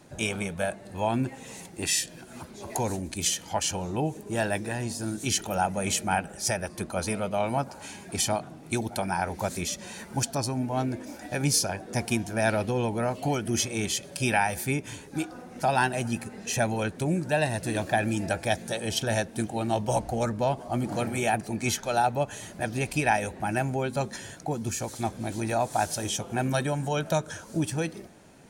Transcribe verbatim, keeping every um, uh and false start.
évében van, és a korunk is hasonló jelleggel, hiszen az iskolában is már szerettük az irodalmat, és a jó tanárokat is. Most azonban visszatekintve erre a dologra, koldus és királyfi, mi talán egyik se voltunk, de lehet, hogy akár mind a kettő is lehettünk volna abba a korba, amikor mi jártunk iskolába, mert ugye királyok már nem voltak, koldusoknak meg ugye apácaisok nem nagyon voltak, úgyhogy